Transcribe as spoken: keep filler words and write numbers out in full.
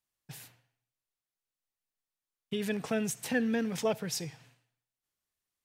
He even cleansed ten men with leprosy.